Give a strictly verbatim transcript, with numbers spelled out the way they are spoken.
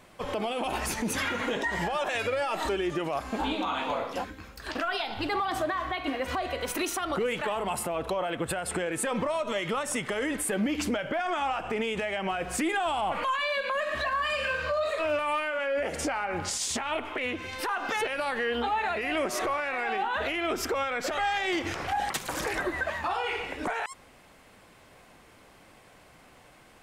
Oota, ma olen valesin. Valed read tulid juba. Viimane kord. Ryan, mida ma olen sulle rääkinud nendest haigetest rissammudest? Kõik armastavad korralikult Jazz Square'i. See on Broadway klassika üldse. Miks me peame alati nii tegema, et sina... Ma ei mõtle ainult muusika! Loeme lihtsalt Sharpi. Seda küll. Ilus koer oli. Ilus koer oli. Ei! Ai!